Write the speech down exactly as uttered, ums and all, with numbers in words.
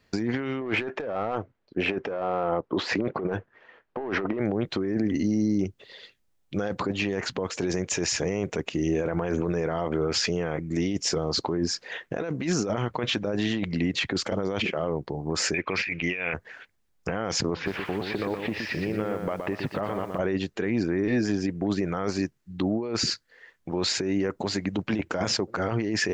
Inclusive o G T A, o G T A, o cinco, né? Pô, eu joguei muito ele e na época de Xbox trezentos e sessenta, que era mais vulnerável, assim, a glitch, as coisas, era bizarra a quantidade de glitch que os caras achavam, pô. Você conseguia, ah, se você fosse na oficina, batesse o carro na parede três vezes e buzinasse duas, você ia conseguir duplicar seu carro e aí você